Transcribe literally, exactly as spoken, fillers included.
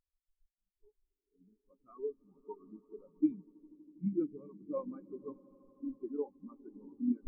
pasados, por el uso de la P I M. Y la semana pasada Microsoft integró más tecnología